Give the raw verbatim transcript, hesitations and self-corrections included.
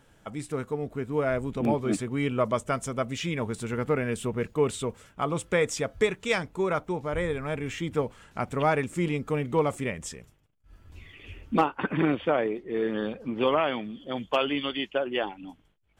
Visto che comunque tu hai avuto modo di seguirlo abbastanza da vicino, questo giocatore nel suo percorso allo Spezia, perché ancora a tuo parere non è riuscito a trovare il feeling con il gol a Firenze? Ma sai, eh, Zola è un, è un pallino di italiano,